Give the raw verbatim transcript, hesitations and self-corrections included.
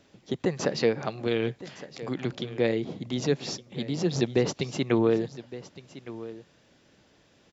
Keaton such a humble, good looking guy. He deserves he deserves the best things in the world.